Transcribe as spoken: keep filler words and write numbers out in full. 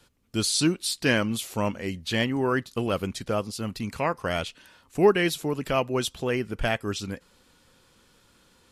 The suit stems from a January eleventh, twenty seventeen car crash four days before the Cowboys played the Packers in